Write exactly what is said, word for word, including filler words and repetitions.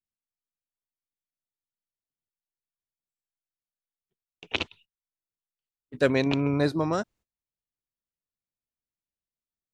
¿Y también es mamá?